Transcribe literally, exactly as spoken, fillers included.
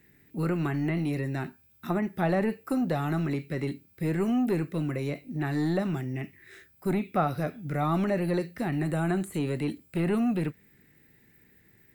ஒரு மன்னன் இருந்தான். அவன் பலருக்கும் தானம் அளிப்பதில் பெரும் விருப்பமுடைய நல்ல மன்னன். குறிப்பாக பிராமணர்களுக்கு அன்னதானம் செய்வதில் பெரும் விருப்பம்